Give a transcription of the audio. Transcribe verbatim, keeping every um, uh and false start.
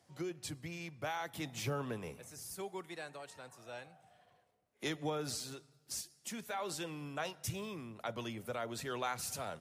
good to be back in Germany. Es ist so gut, wieder in Deutschland zu sein. It was twenty nineteen, I believe, that I was here last time.